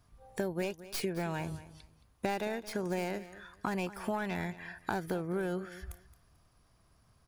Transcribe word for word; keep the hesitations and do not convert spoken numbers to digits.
The wick to ruin. Better to live on a corner of the roof